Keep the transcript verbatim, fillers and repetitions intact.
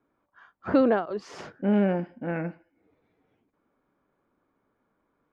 Who knows? Mm, mm.